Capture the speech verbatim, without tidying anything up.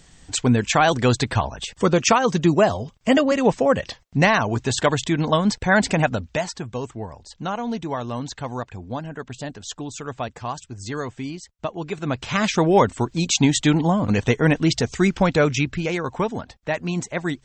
when their child goes to college, for their child to do well, and a way to afford it. Now, with Discover Student Loans, parents can have the best of both worlds. Not only do our loans cover up to one hundred percent of school-certified costs with zero fees, but we'll give them a cash reward for each new student loan if they earn at least a three point oh G P A or equivalent. That means every